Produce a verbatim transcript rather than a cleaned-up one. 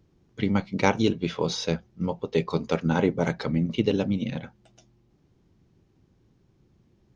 Prima che Gardiel vi fosse, Mo poté contornare i baraccamenti della miniera.